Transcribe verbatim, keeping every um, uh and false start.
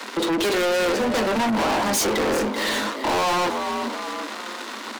독일을 선택을 한 거야, 사실은. 어,